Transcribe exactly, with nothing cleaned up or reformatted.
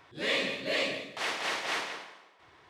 Link, link.